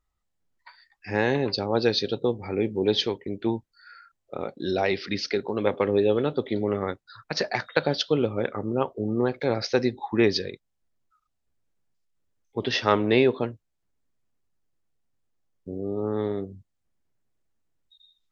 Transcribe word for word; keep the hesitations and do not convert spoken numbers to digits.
হ্যাঁ, যাওয়া যায়, সেটা তো ভালোই বলেছো, কিন্তু লাইফ রিস্কের কোনো ব্যাপার হয়ে যাবে না তো, কি মনে হয়? আচ্ছা, একটা কাজ করলে হয়, আমরা অন্য একটা রাস্তা দিয়ে ঘুরে যাই। ও তো সামনেই ওখান। হুম।